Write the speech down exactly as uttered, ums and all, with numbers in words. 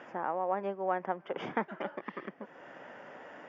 So I want you to go and some church.